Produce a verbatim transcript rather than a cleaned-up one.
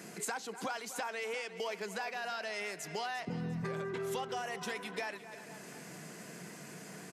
I should probably sign a hit, boy, cause I got all the hits, boy. Fuck all that Drake, you got it.